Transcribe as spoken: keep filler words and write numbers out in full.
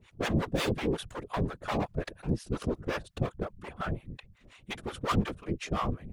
when the baby was put on the carpet and his little dress tucked up behind, it was wonderfully charming.